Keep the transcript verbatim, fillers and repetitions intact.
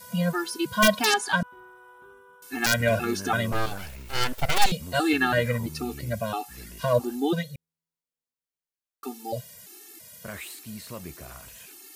University podcast. I'm and I'm your host, Danny Mark. And today, Ellie and I are going to be talking about how the more that you become more. Pražský slabikář.